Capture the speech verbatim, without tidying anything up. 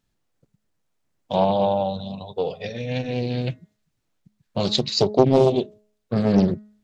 ああ、なるほど。へえ。まあ、ちょっとそこも、うん。